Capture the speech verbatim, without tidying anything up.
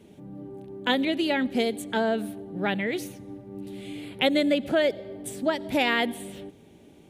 under the armpits of runners. And then they put sweat pads